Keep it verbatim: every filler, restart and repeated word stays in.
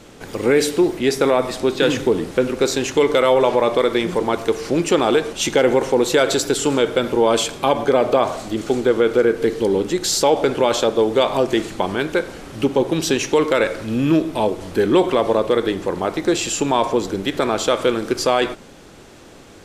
Restul este la dispoziția mm. școlii, pentru că sunt școli care au laboratoare de informatică funcționale și care vor folosi aceste sume pentru a-și upgrada din punct de vedere tehnologic sau pentru a-și adăuga alte echipamente, după cum sunt școli care nu au deloc laboratoare de informatică și suma a fost gândită în așa fel încât să ai